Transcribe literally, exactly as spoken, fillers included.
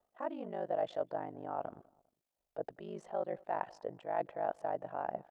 How do you know that I shall die in the autumn?" But the bees held her fast and dragged her outside the hive.